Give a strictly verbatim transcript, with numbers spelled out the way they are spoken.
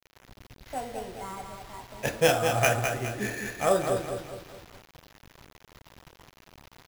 Something bad has happened. I was just